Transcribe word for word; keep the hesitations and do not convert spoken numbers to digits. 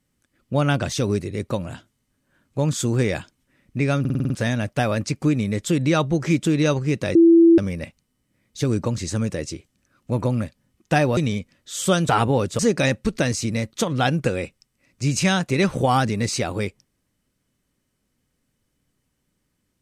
我哪甲小慧伫咧讲啦，讲苏慧啊，你敢知影啦？台湾这几年咧最了不起、最了不起的代志啥物呢？小慧讲是啥物代志？我讲呢，台湾今年选查某的世界不但是呢足难得的，而且伫咧华人的社会，